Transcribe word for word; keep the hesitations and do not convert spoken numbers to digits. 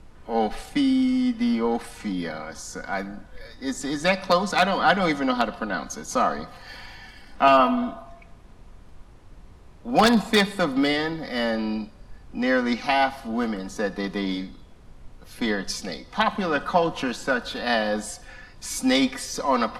Ophidiophilus. I, is is that close? I don't I don't even know how to pronounce it. Sorry. Um, one fifth of men and nearly half women said that they feared snake. Popular culture such as snakes on a